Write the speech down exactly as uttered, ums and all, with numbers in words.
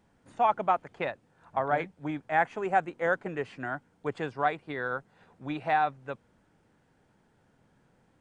Let's talk about the kit. All right, okay. We actually have the air conditioner, which is right here. We have the